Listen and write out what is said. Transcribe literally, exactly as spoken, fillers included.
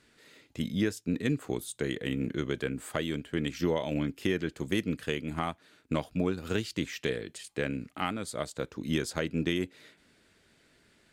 Die ersten Infos, die ein über den feiundzwanzig Jahre alten Kerl zu weden kriegen ha, noch mal richtig stellt. Denn anders als der tu ihr's heiden de,